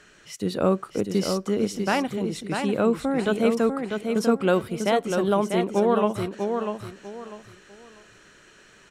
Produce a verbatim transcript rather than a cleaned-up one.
is dus ook, het is, ook, er is bijna geen discussie over. En dat heeft ook, dat heeft ook logisch. Hè? Het is een land in oorlog.